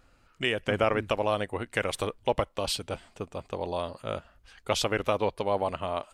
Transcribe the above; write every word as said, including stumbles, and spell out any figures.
Niin, ettei tarvitse tavallaan niin kuin kerrasta lopettaa sitä tota, tavallaan äh, kassavirtaa tuottavaa vanhaa